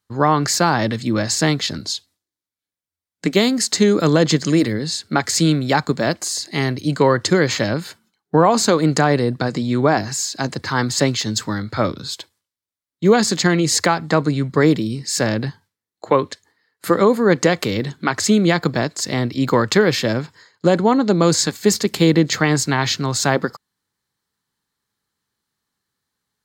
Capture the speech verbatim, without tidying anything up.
wrong side of U S sanctions. The gang's two alleged leaders, Maxim Yakubets and Igor Turashev, were also indicted by the U S at the time sanctions were imposed. U S Attorney Scott W. Brady said, quote, "For over a decade, Maxim Yakubets and Igor Turashev led one of the most sophisticated transnational cyber